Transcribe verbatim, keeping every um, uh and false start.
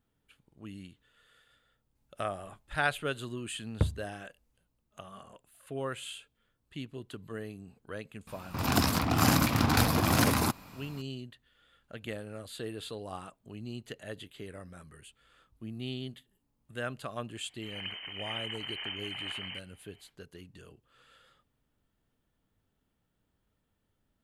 we uh, pass resolutions that uh, force people to bring rank and file. We need, again, and I'll say this a lot, we need to educate our members. We need them to understand why they get the wages and benefits that they do.